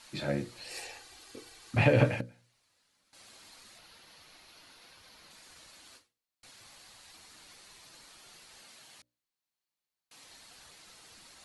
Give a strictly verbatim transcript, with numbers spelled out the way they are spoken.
is hij...